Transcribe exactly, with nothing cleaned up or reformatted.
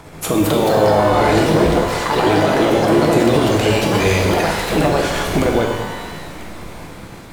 Pronto a compartiendo un reto de hombre web.